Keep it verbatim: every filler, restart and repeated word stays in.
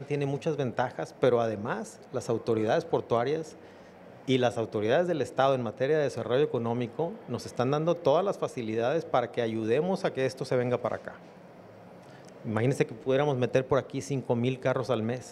Tiene muchas ventajas, pero además las autoridades portuarias y las autoridades del Estado en materia de desarrollo económico nos están dando todas las facilidades para que ayudemos a que esto se venga para acá. Imagínense que pudiéramos meter por aquí cinco mil carros al mes.